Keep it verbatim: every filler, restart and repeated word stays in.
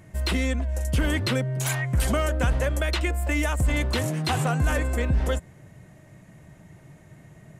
Keen, three clip. Murder them make it stay a secret. As a life in prison.